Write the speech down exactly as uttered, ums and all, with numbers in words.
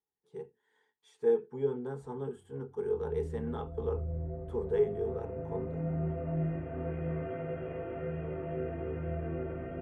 ki. İşte bu yönden sana üstünlük kuruyorlar. E seni ne yapıyorlar? Turda ediyorlar bu konuda.